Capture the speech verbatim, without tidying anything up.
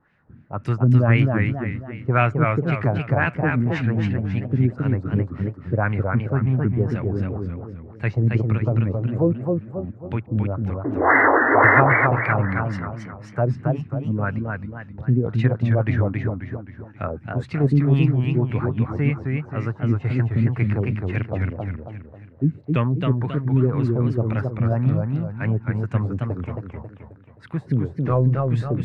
A to znamená, že vás čeká krátká myšlení některých anekdot, která mě v poslední době zaujala. Takže neprojďme pojď, pojď to. Dva Balkánci, starší a mladí, přijeli od včera, včera, když ho, když ho, pustili s tím tu hadici a začali všechny všechny čerpat. V tom tam pochybuje o zpracování, ani se tam nekleklo. Zkus, zkus, zkus,